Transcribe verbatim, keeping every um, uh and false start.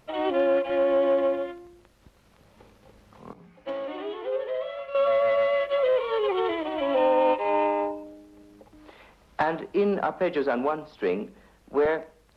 And in arpeggios on one string, where